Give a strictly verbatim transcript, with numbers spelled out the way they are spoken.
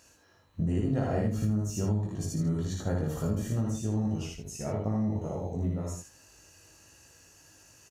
Neben der Eigenfinanzierung gibt es die Möglichkeit der Fremdfinanzierung durch Spezialbanken oder auch Universitäten.